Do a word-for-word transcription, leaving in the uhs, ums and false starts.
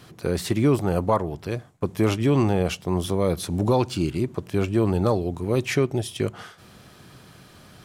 Это серьезные обороты, подтвержденные, что называется, бухгалтерией, подтвержденные налоговой отчетностью.